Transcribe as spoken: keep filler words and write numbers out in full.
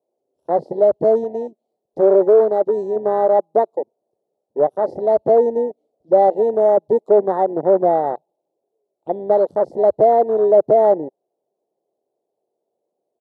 خصلتين ترضون بهما ربكم وخصلتين لا غنى بكم عنهما. أما الخصلتان اللتان